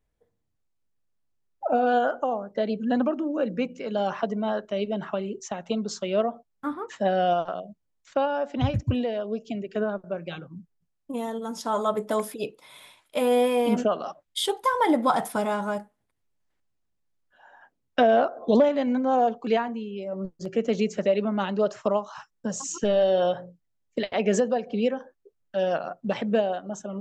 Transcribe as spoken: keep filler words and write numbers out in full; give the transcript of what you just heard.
اه آه، تقريبا، لان برضو البيت الى حد ما تقريبا حوالي ساعتين بالسياره. اها. ف ففي نهايه كل ويكند كده برجع لهم. يلا ان شاء الله بالتوفيق. ان إيه، شاء الله. شو بتعمل بوقت فراغك؟ أه والله لان انا الكليه عندي مذاكرتها جديد، فتقريبا ما عندي وقت فراغ. بس أه في الاجازات بقى الكبيره أه بحب مثلا